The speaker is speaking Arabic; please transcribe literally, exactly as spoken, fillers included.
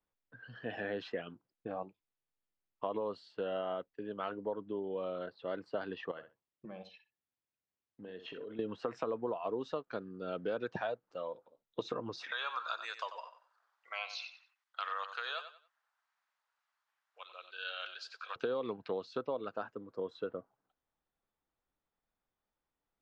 ماشي يا عم. يلا. خلاص، آه، ابتدي معاك برضو. آه، سؤال سهل شوية. ماشي. ماشي، قول لي مسلسل أبو العروسة كان آه، بيعرض حياة آه، أسرة مصرية من أنهي طبقة؟ ماشي. الراقية ولا ال- الاستقراطية ولا المتوسطة ولا تحت المتوسطة؟